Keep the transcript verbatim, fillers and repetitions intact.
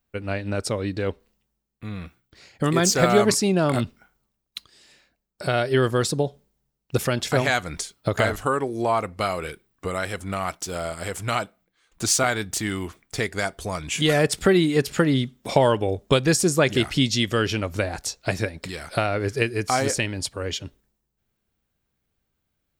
at night, and that's all you do. Mm. It reminds. Have um, you ever seen um, uh, uh, Irreversible, the French film? I haven't. Okay, I've heard a lot about it, but I have not. Uh, I have not decided to take that plunge. Yeah, it's pretty. It's pretty horrible. But this is like yeah. a P G version of that. I think. Yeah, uh, it, it, it's I, the same inspiration.